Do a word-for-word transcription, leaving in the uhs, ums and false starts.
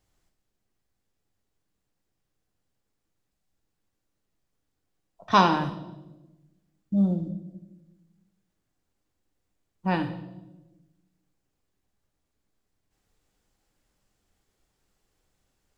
ค่ะอืมค่ะ